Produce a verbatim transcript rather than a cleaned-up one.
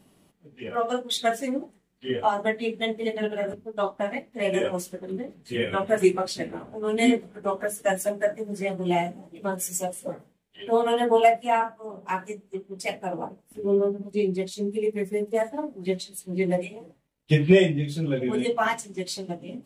Proper Pushkar से हूँ और मैं ट्रीटमेंट के लिए मेरे ब्रदर को डॉक्टर है ट्रेलर हॉस्पिटल में, डॉक्टर दीपक शर्मा। उन्होंने डॉक्टर से कंसल्ट करके मुझे बुलाया हिमांशु सर से, तो उन्होंने बोला कि आप आके चेक करवा। फिर उन्होंने मुझे इंजेक्शन के लिए प्रेफर किया था। इंजेक्शन मुझे लगे हैं। कितने इंजेक्शन लगे? मुझे पांच इंजेक्शन लगे हैं।